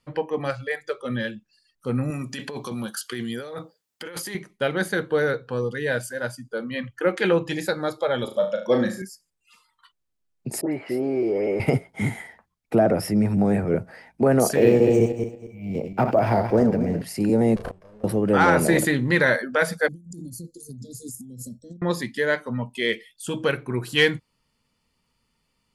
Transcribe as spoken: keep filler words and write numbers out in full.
un poco más lento con el, con un tipo como exprimidor. Pero sí, tal vez se puede, podría hacer así también. Creo que lo utilizan más para los patacones. ese. Sí, sí, eh, claro, así mismo es, bro. Bueno, Sí. eh, ah, pa- ajá, cuéntame, sígueme contando sobre lo Ah, de la sí, sí, grasa. mira, básicamente nosotros entonces lo sacamos y queda como que súper crujiente